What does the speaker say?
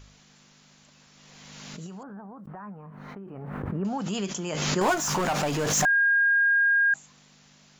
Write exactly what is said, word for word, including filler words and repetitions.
Его зовут Даня Ширин. Ему девять лет, и он скоро пойдет.